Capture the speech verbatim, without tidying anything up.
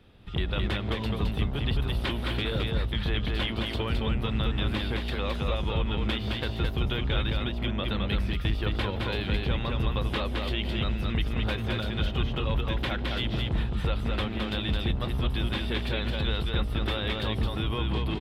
Okay, dann haben wir unser Team nicht so kreativ. J P was wollen und dann hat er sicher krass, aber ohne mich hättest du da gar nicht mitgemacht. Dann mix ich dich auf Top, ey, wie kann man sowas abkriegen? Anzumixen heißt in eine Stunde auf den Takt schieben. Sachen Originalität machst du dir sicher keinen Stress, ganze Dreieck auf Silber, wo du